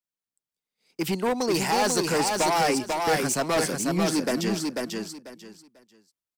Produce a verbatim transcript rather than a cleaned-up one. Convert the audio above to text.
If he normally if he has normally the close by, he usually benches. Usually benches.